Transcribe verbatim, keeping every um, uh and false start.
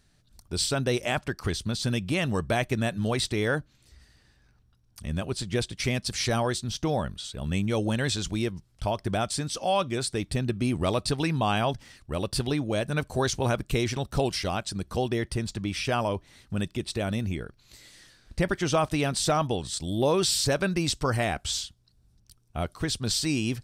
the Sunday after Christmas. And again, we're back in that moist air, and that would suggest a chance of showers and storms. El Niño winters, as we have talked about since August, they tend to be relatively mild, relatively wet, and of course we'll have occasional cold shots, and the cold air tends to be shallow when it gets down in here. Temperatures off the ensembles, low seventies perhaps. Uh, Christmas Eve,